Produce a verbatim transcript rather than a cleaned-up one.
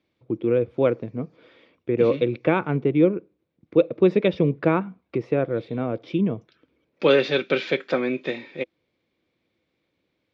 culturales fuertes, ¿no? Pero uh-huh. el K anterior, ¿puede, ¿puede ser que haya un K que sea relacionado a chino? Puede ser perfectamente.